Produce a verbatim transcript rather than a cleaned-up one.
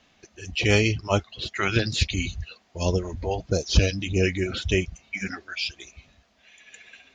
J. Michael Straczynski while they were both at San Diego State University.